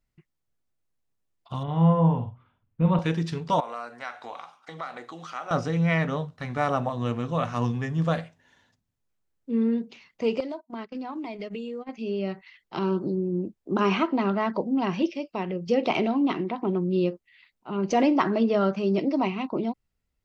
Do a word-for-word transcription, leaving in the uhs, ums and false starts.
Ồ, nếu mà thế thì chứng tỏ là nhạc của anh bạn ấy cũng khá là dễ nghe đúng không? Thành ra là mọi người mới gọi là hào hứng đến như vậy. Ừ, thì cái lúc mà cái nhóm này debut á, thì ờ, ừm, bài hát nào ra cũng là hit hết và được giới trẻ đón nhận rất là nồng nhiệt. Ờ, cho đến tận bây giờ thì những cái bài hát của nhóm